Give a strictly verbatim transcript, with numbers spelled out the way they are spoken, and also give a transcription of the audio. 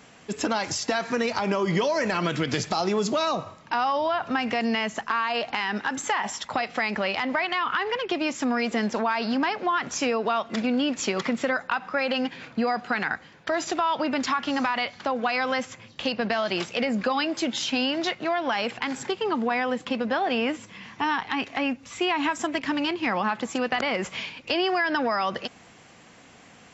Tonight, Stephanie, I know you're enamored with this value as well. Oh, my goodness, I am obsessed, quite frankly. And right now, I'm going to give you some reasons why you might want to, well, you need to consider upgrading your printer. First of all, we've been talking about it, the wireless capabilities. It is going to change your life. And speaking of wireless capabilities, uh, I, I see I have something coming in here. We'll have to see what that is. Anywhere in the world.